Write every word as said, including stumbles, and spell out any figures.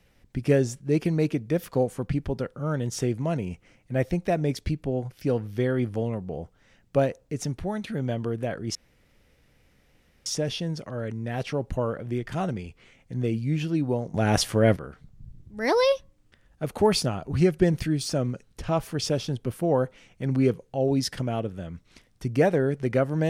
because they can make it difficult for people to earn and save money. And I think that makes people feel very vulnerable. But it's important to remember that recessions are a natural part of the economy, and they usually won't last forever. Really? Of course not. We have been through some tough recessions before, and we have always come out of them. Together, the government